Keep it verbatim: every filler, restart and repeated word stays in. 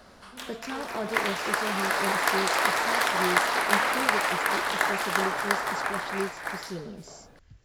The cloud audit was also held in a series of five ways, including accessibility specialists for seniors.